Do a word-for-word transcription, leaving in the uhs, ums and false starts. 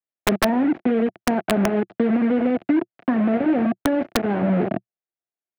The band lyrics are about human relations, family, and personal values.